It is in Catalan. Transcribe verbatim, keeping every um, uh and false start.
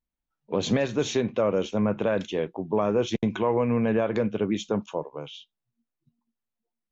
Les més de cent hores de metratge acoblades inclouen una llarga entrevista amb Forbes.